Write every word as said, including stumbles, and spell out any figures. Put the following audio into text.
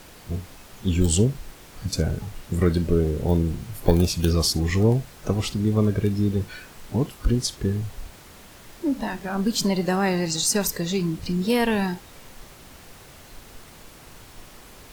Юзу, хотя вроде бы он вполне себе заслуживал того, чтобы его наградили. Вот, в принципе... Ну так, обычная рядовая режиссерская жизнь, премьеры,